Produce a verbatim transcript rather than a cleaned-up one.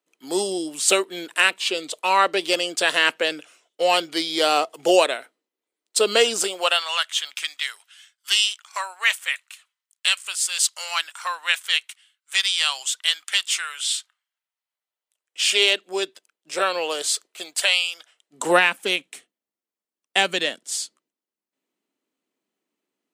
moves, certain actions are beginning to happen on the uh, border. It's amazing what an election can do. The horrific, emphasis on horrific videos and pictures shared with journalists contain graphic evidence